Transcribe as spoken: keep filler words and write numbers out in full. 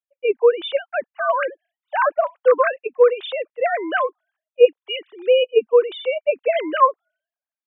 एकोणीसशे अठ्ठावन्न सात ऑक्टोबर एकोणीसशे त्र्याण्णव एकतीस मे एकोणीसशे एक्क्याण्णव